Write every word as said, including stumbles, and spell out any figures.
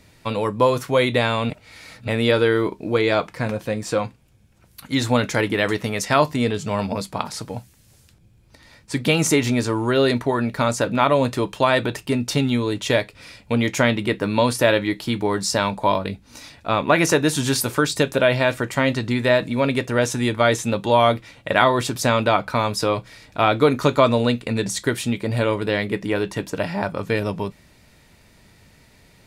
or both way down and the other way up kind of thing. So you just want to try to get everything as healthy and as normal as possible. So gain staging is a really important concept, not only to apply, but to continually check when you're trying to get the most out of your keyboard's sound quality. Um, like I said, this was just the first tip that I had for trying to do that. You want to get the rest of the advice in the blog at our worship sound dot com. So uh, go ahead and click on the link in the description. You can head over there and get the other tips that I have available.